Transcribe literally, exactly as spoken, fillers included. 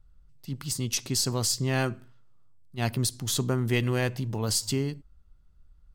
té písničky se vlastně nějakým způsobem věnuje té bolesti.